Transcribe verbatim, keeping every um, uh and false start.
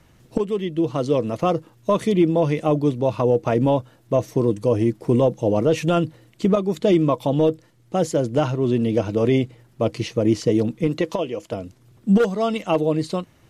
حدود دو هزار نفر آخر ماه اوگوست با هواپیما به فرودگاه کولاب آورده شدند که به گفته این مقامات پس از ده روز نگهداری به کشور سوم انتقال یافتند. بحران افغانستان